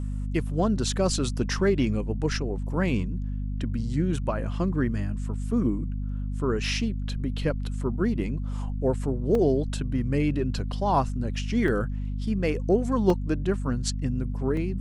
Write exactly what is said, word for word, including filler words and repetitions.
If one discusses the trading of a bushel of grain to be used by a hungry man for food, for a sheep to be kept for breeding, or for wool to be made into cloth next year, he may overlook the difference in the grade